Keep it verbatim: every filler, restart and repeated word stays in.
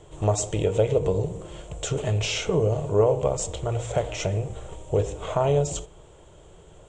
must be available to ensure robust manufacturing with highest